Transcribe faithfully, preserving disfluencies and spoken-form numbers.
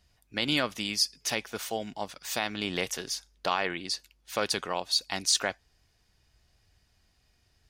Many of these take the form of family letters, diaries, photographs, and scrapbooks.